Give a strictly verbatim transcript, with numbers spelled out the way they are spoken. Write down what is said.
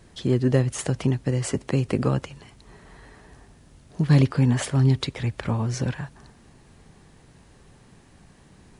hiljadu devetsto pedeset pete. godine u velikoj naslonjači kraj prozora.